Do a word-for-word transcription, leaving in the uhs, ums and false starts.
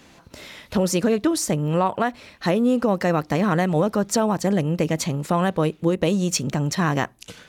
同時佢亦都承諾咧喺呢個計劃底下咧冇一個州或者領地嘅情況咧會會比以前更差嘅。